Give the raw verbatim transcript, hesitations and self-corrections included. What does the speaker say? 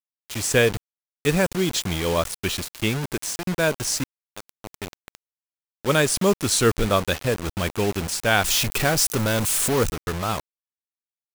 She said, "It hath reached me, O auspicious king, that Sinbad the Sea when I smote the serpent on the head with my golden staff, she cast the man forth of her mouth.